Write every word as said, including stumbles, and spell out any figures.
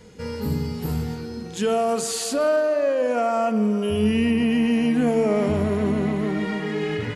Just say I need her.